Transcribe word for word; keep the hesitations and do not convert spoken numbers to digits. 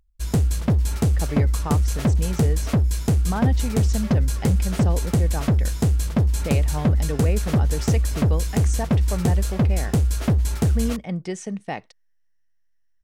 Cover your coughs and sneezes. Monitor your symptoms and consult with your doctor. Stay at home and away from other sick people except for medical care. Clean and disinfect